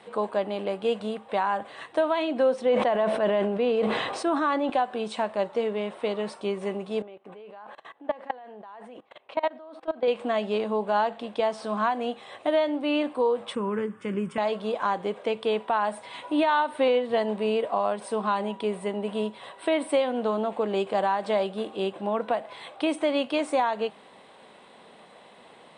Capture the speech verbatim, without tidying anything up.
को करने लगेगी प्यार। तो वहीं दूसरी तरफ रणवीर सुहानी का पीछा करते हुए फिर उसकी जिंदगी में देगा दखल अंदाजी। खैर दोस्तों, देखना ये होगा कि क्या सुहानी रणवीर को छोड़ चली जाएगी आदित्य के पास, या फिर रणवीर और सुहानी की जिंदगी फिर से उन दोनों को लेकर आ जाएगी एक मोड़ पर। किस तरीके से आगे